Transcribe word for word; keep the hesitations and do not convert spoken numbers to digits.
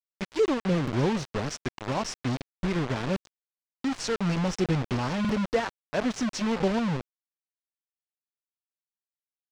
If you don't know Rosebreast, the grosbeak, Peter Rabbit, you certainly must have been blind and deaf ever since you were born.